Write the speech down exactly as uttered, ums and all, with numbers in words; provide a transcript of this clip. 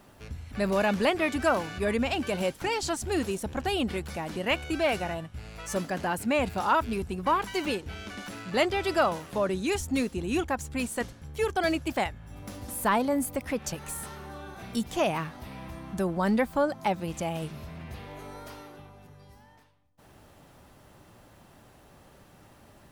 Med våran Blender to go gör du med enkelhet fräscha smoothies och proteindrycker direkt i bägaren som kan tas med för avnjutning vart du vill. Blender to go får du just nu till julklappspriset fjorton nittiofem. Silence the critics. IKEA. The wonderful everyday.